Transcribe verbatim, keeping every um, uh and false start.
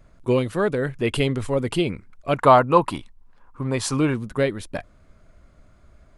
Going further, they came before the king, Utgard Loki, whom they saluted with great respect.